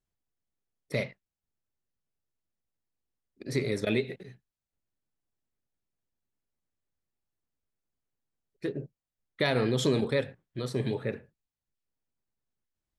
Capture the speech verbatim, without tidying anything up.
Sí, sí, es vali- Claro, no es una mujer, no es una mujer.